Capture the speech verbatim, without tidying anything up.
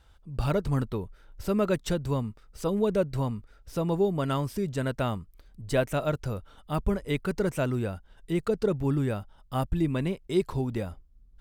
भारत म्हणतो, समगच्छध्वं संवदध्वं समवो मनांसि जनताम् ज्याचा अर्थ आपण एकत्र चालूया, एकत्र बोलूया, आपली मने एक होऊ द्या.